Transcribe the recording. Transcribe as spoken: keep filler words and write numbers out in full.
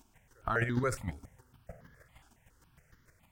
Are you with me?